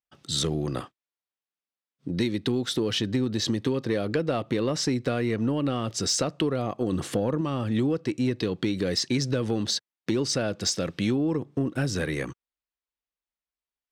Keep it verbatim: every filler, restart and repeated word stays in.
Zūna. divi tūkstoši divdesmit otrajā gadā pie lasītājiem nonāca saturā un formā ļoti ietilpīgais izdevums Pilsēta starp jūru un ezeriem.